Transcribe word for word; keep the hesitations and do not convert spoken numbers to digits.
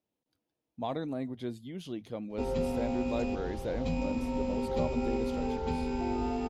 Modern languages usually come with standard libraries that implement the most common data structures.